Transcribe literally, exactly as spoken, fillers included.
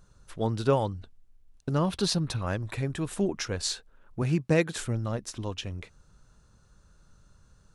wandered on, and after some time came to a fortress, where he begged for a night's lodging.